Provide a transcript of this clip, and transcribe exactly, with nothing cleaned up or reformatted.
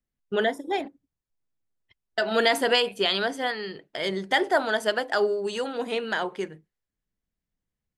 مناسبات. طب مناسبات يعني مثلا التالتة مناسبات او يوم مهم او كده.